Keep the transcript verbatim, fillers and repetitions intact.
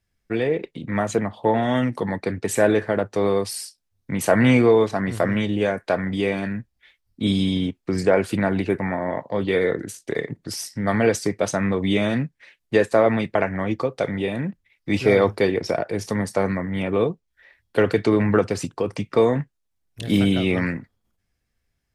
Y más enojón, como que empecé a alejar a todos mis amigos, a mi Ujú. familia también. Y pues ya al final dije como, oye, este, pues no me la estoy pasando bien. Ya estaba muy paranoico también. Y dije, Claro, ok, o sea, esto me está dando miedo. Creo que tuve un brote psicótico y, exactamente.